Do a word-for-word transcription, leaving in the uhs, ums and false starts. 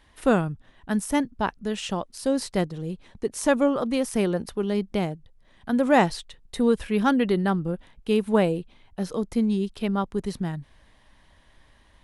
firm, and sent back their shot so steadily that several of the assailants were laid dead, and the rest, two or three hundred in number, gave way as Ottigny came up with his men.